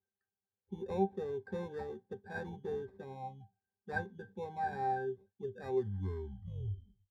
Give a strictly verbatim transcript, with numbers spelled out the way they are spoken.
He also co-wrote the Pattie Bow song, Right Before My Eyes, with Ellis.